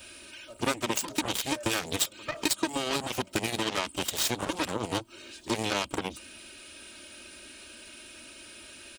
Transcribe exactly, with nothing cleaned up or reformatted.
Durante los últimos siete años es como hemos obtenido la posición número uno en la producción.